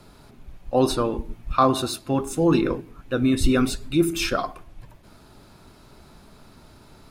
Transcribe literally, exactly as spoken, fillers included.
Also houses Portfolio, the museum's gift shop.